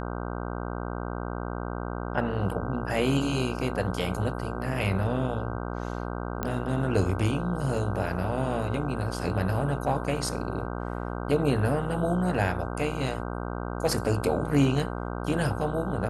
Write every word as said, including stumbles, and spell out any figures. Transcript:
Anh cũng thấy cái tình trạng con nít hiện nay nó nó nó, nó lười biếng hơn, và nó giống như là sự mà nó nó có cái sự giống như là nó nó muốn nó là một cái, ờ, có sự tự chủ riêng á, chứ nó không có muốn là nó